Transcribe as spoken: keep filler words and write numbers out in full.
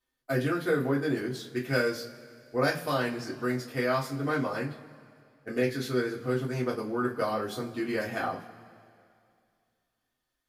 I generally try to avoid the news because what I find is it brings chaos into my mind. It makes it so that as opposed to thinking about the Word of God or some duty I have,